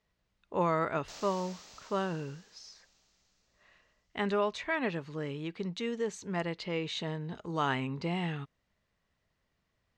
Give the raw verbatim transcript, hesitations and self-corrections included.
or a full close. And alternatively, you can do this meditation lying down.